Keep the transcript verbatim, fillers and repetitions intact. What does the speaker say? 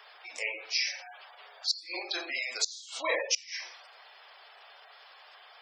the H, seemed to be the switch